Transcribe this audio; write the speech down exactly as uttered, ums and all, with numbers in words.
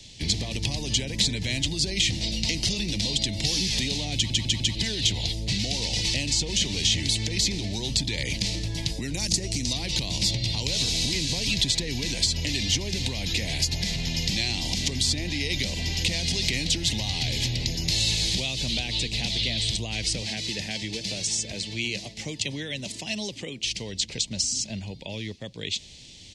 It's about apologetics and evangelization, including the most important theological, spiritual, moral, and social issues facing the world today. We're not taking live calls. However, we invite you to stay with us and enjoy the broadcast. Now, from San Diego, Catholic Answers Live. Welcome back to Catholic Answers Live. So happy to have you with us as we approach, and we're in the final approach towards Christmas, and hope all your preparation